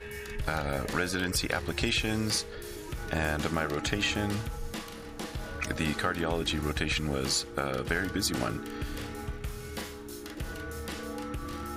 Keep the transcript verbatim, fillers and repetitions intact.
uh, residency applications and my rotation. The cardiology rotation was a very busy one.